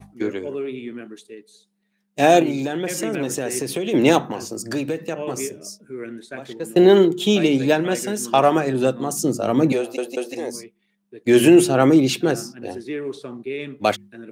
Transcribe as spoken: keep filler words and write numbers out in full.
görüyorum. Eğer ilgilenmezseniz mesela size söyleyeyim ne yapmazsınız? Gıybet yapmazsınız. Başkasınınkiyle ilgilenmezseniz harama el uzatmazsınız. Harama göz göz değilsiniz. Gözünüz harama ilişmez. Yani. Baş